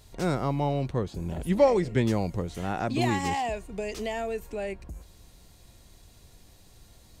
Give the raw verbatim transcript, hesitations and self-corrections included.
uh, I'm my own person now. You've always been your own person. I, I believe it. Yeah, I have, but now it's like